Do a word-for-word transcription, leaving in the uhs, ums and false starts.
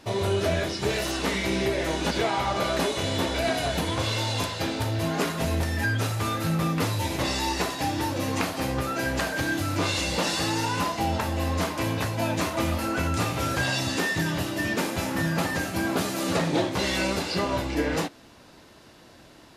Drunk and